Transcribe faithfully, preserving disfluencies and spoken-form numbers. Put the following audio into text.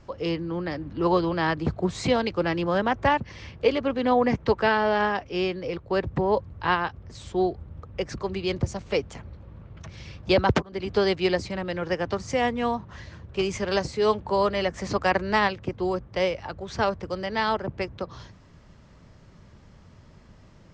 en una, luego de una discusión y con ánimo de matar, él le propinó una estocada en el cuerpo a su exconviviente a esa fecha. Y además por un delito de violación a menor de catorce años, que dice relación con el acceso carnal que tuvo este acusado, este condenado, respecto